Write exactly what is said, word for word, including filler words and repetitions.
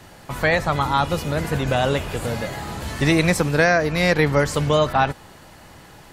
V sama A tuh sebenarnya bisa dibalik gitu. Jadi ini sebenarnya ini reversible kan.